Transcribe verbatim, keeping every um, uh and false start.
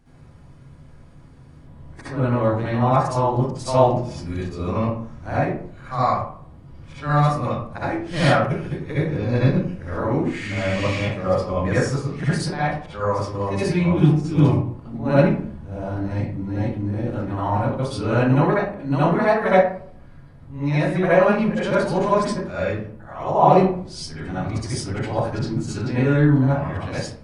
그는 얼굴이 막서 서 스위스는 아이 하 Trust I can't. Roche. Yes, trust I. Trust is you. What? Nee, nee, nee, no, dat is no, no, no, nee, die bij ons niet just wat is het? Hey, al die, ze kunnen niet eens de klok dus in de hele room.